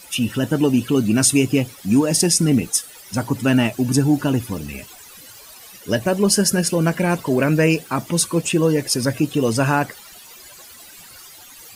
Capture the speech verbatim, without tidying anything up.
největších letadlových lodí na světě U S S Nimitz, zakotvené u břehů Kalifornie. Letadlo se sneslo na krátkou runway a poskočilo, jak se zachytilo za hák